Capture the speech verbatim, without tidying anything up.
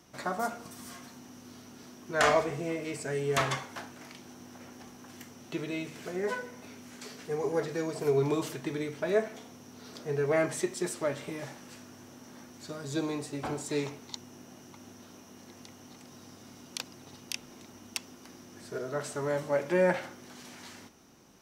cover. Now over here is a um, D V D player, and what we want to do is going to remove the D V D player, and the RAM sits just right here. So I zoom in so you can see. So that's the RAM right there.